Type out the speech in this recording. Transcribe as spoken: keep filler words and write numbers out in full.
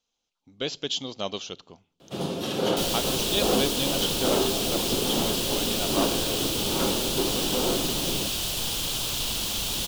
Bezpečnosť nadovšetko. Ak už dnes bez nej naše tela zabezpečené spojenie na báze